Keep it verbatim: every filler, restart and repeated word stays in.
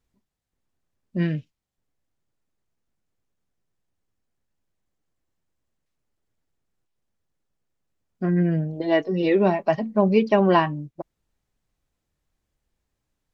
Ừ. Ừ. Vậy là tôi hiểu rồi, bà thích không khí trong lành.